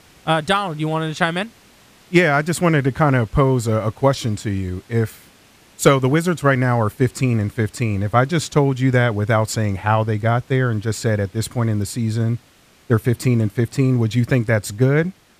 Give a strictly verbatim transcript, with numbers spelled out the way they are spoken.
Uh, Donald, you wanted to chime in? Yeah, I just wanted to kind of pose a, a question to you. If so, the Wizards right now are fifteen and fifteen. If I just told you that without saying how they got there and just said at this point in the season they're fifteen and fifteen, would you think that's good?